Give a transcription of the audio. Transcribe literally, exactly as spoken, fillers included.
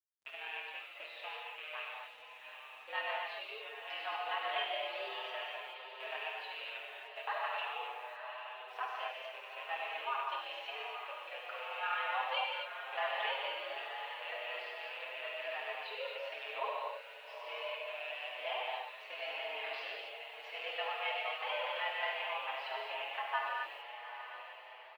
La nature, disons la vraie devise de la nature, c'est pas l'argent. Ça, c'est, c'est un élément artificiel que, que l'on a inventé. La vraie devise de, de, de la nature, c'est l'eau, c'est l'air, c'est les énergies, c'est les éléments alimentaires, l'alimentation, c'est les catastrophes.